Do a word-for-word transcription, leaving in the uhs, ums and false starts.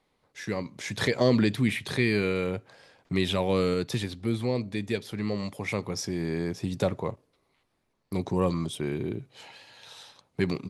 Je suis, un- je suis très humble et tout, et je suis très. euh, Mais genre, euh, tu sais, j'ai ce besoin d'aider absolument mon prochain, quoi. C'est c'est vital, quoi. Donc voilà, mais c'est. Mais bon,